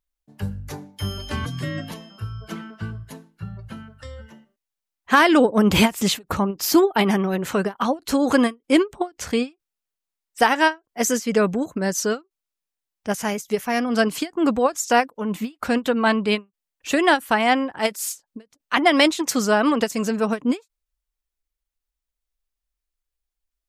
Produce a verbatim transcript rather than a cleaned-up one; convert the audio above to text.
Hallo und herzlich willkommen zu einer neuen Folge Autorinnen im Porträt. Sarah, es ist wieder Buchmesse. Das heißt, wir feiern unseren vierten Geburtstag und wie könnte man den schöner feiern als mit anderen Menschen zusammen? Und deswegen sind wir heute nicht